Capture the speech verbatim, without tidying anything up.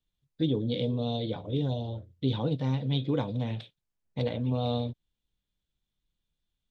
Ví dụ như em ờ, giỏi ờ, đi hỏi người ta, em hay chủ động nè, hay là em ờ,